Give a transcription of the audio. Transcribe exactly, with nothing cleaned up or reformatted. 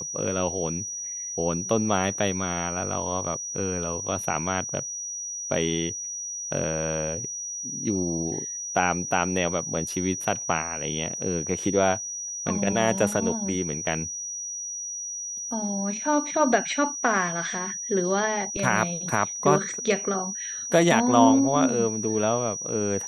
เออเราโหนโหนต้นไม้ไปมาแล้วเราก็แบบเออเราก็สามารถแบบไปเอออยู่ตามตามแนวแบบเหมือนชีวิตสัตว์ป่าอะไรเงี้ยเออก็คิดว่าอ๋มันก็น่าจะสอนุกดีเหมือนกัน อ๋อชอบชอบแบบชอบป่าเหรอคะหรือว่ายังไงครับครับก็หรือว่าอยากลองก็ออ๋อ ยากลองเพราะว่าเออมันดูแล้วแบบเออ